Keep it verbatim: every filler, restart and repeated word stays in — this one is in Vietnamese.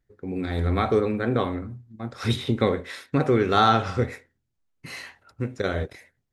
Có một ngày là má tôi không đánh đòn nữa, má tôi chỉ ngồi, má tôi la thôi. Trời.